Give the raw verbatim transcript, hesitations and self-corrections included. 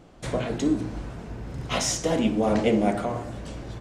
What I do, I study while I'm in my car.